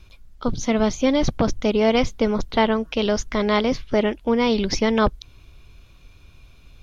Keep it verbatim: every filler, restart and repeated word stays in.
Observaciones posteriores demostraron que los canales fueron una ilusión óptica.